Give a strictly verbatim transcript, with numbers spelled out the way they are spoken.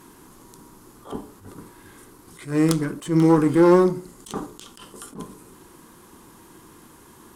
Okay, got two more to go.